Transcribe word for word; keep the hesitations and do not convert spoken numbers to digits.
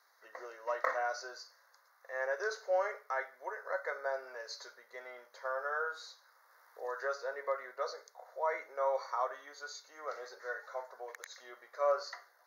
be really light passes. And at this point, I wouldn't recommend this to beginning turners or just anybody who doesn't quite know how to use a skew and isn't very comfortable with the skew, because